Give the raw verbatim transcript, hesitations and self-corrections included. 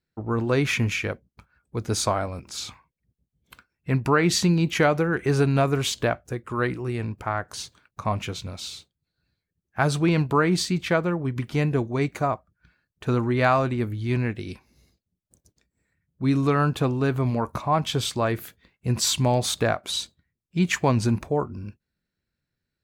a relationship with the silence. Embracing each other is another step that greatly impacts consciousness. As we embrace each other, we begin to wake up to the reality of unity. We learn to live a more conscious life in small steps. Each one's important.